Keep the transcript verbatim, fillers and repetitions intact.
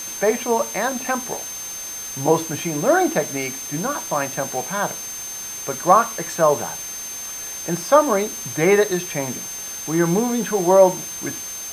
facial, and temporal. Most machine learning techniques do not find temporal patterns, but Groq excels at it. In summary, data is changing. We are moving to a world with